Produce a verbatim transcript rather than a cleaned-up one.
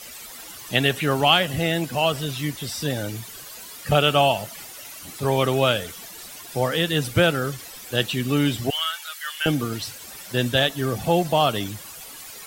And if your right hand causes you to sin, cut it off, throw it away. For it is better that you lose one of your members than that your whole body